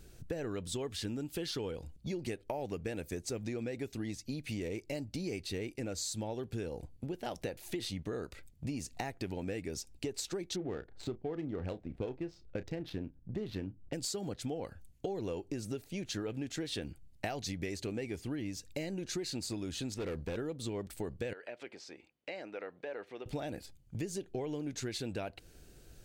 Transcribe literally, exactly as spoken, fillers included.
Better absorption than fish oil. You'll get all the benefits of the omega threes E P A and D H A in a smaller pill, without that fishy burp. These active omegas get straight to work, supporting your healthy focus, attention, vision, and so much more. Orlo is the future of nutrition. Algae-based omega threes and nutrition solutions that are better absorbed for better efficacy, and that are better for the planet. Visit orlo nutrition dot com.